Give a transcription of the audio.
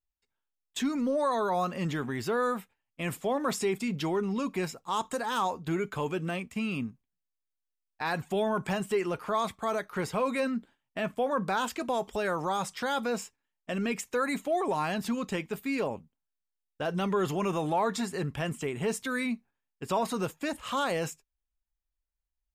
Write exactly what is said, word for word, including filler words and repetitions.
Two more are on injured reserve, and former safety Jordan Lucas opted out due to COVID nineteen. Add former Penn State lacrosse product Chris Hogan and former basketball player Ross Travis, and it makes thirty-four Lions who will take the field. That number is one of the largest in Penn State history. It's also the fifth highest